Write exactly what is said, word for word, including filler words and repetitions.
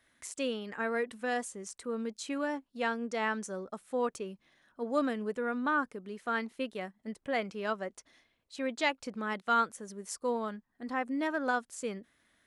sixteen, I wrote verses to a mature young damsel of forty, a woman with a remarkably fine figure, and plenty of it. She rejected my advances with scorn, and I have never loved since.